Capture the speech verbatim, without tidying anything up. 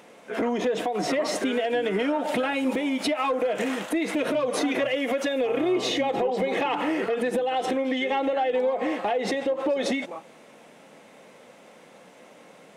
Cruisers van zestien en een heel klein beetje ouder. Het is de grootzieger Everts en Richard Hovinga. En het is de laatstgenoemde hier aan de leiding hoor. Hij zit op positie.